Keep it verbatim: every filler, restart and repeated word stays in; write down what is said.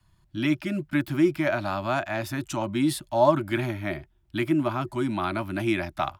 لیکن پرتھوی کے علاوہ ایسے چوبیس اور گرہ ہیں لیکن وہاں کوئی مانو نہیں رہتا۔